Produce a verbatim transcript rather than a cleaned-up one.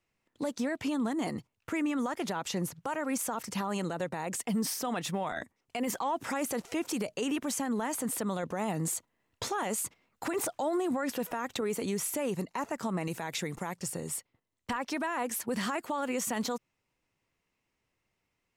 Like European linen, premium luggage options, buttery soft Italian leather bags, and so much more. And is all priced at fifty to eighty percent less than similar brands. Plus, Quince only works with factories that use safe and ethical manufacturing practices. Pack your bags with high-quality essentials